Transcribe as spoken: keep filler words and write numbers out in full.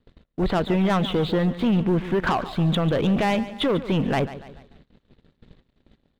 吴小军让学生进一步思考心中的应该究竟来